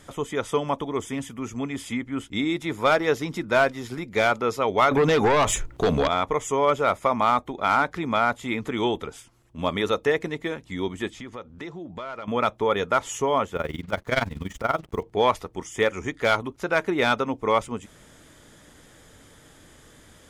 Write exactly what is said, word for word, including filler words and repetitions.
Associação Mato Grossense dos Municípios e de várias entidades ligadas ao agronegócio, como a ProSoja, a FAMato, a Acrimate, entre outras. Uma mesa técnica que objetiva derrubar a moratória da soja e da carne no estado, proposta por Sérgio Ricardo, será criada no próximo dia.